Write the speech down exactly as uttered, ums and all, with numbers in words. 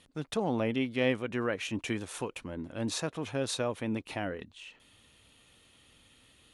The tall lady gave a direction to the footman and settled herself in the carriage.